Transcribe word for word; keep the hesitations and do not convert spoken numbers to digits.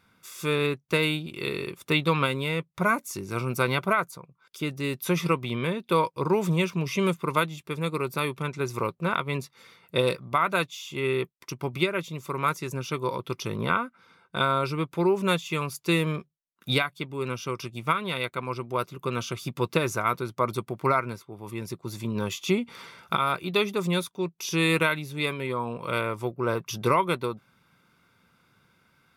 w tej, w tej domenie pracy, zarządzania pracą. Kiedy coś robimy, to również musimy wprowadzić pewnego rodzaju pętle zwrotne, a więc badać czy pobierać informacje z naszego otoczenia, żeby porównać ją z tym, jakie były nasze oczekiwania, jaka może była tylko nasza hipoteza, to jest bardzo popularne słowo w języku zwinności, i dojść do wniosku, czy realizujemy ją w ogóle, czy drogę do